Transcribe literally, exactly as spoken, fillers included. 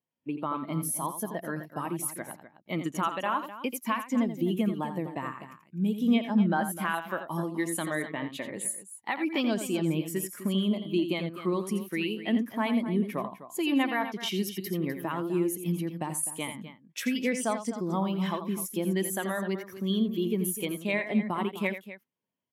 Bomb and Salts of the Earth body scrub. And to top it off, it's packed in a vegan leather bag, making it a must-have for all your summer adventures. Everything Osea makes is clean, vegan, cruelty-free, and climate-neutral, so you never have to choose between your values and your best skin. Treat yourself to glowing, healthy skin this summer with clean, vegan skincare and body care